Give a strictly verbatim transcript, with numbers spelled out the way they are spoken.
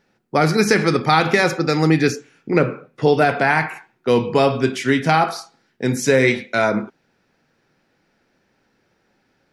Well, I was going to say for the podcast, but then let me just, I'm going to pull that back, go above the treetops, and say, um,